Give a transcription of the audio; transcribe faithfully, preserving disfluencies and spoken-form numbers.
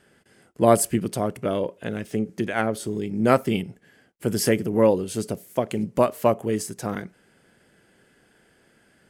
lots of people talked about, and I think did absolutely nothing for the sake of the world. It was just a fucking butt fuck waste of time.